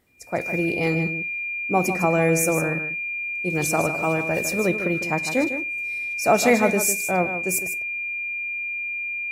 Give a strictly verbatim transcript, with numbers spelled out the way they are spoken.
It's quite pretty in multicolors or even a solid color, but it's a really pretty texture. So I'll show you how this uh, this